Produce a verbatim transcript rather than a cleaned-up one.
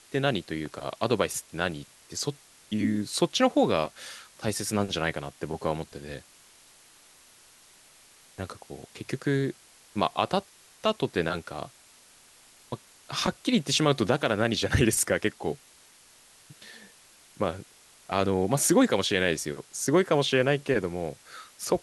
って何というかアドバイスって何ってそいうそっちの方が大切なんじゃないかなって僕は思ってて、なんかこう結局まあ当たったとてなんかはっきり言ってしまうとだから何じゃないですか。結構まああのまあすごいかもしれないですよ。すごいかもしれないけれども、そっ